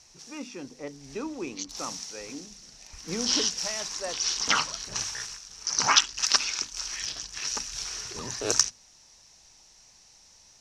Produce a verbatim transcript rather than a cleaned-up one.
efficient at doing something, you can pass that.